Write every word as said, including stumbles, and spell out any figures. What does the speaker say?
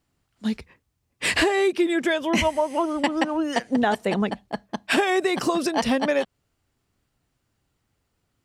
I'm like, hey, can you transfer someone? Nothing. I'm like, hey, they close in ten minutes.